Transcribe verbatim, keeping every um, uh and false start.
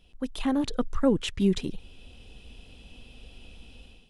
We cannot approach beauty.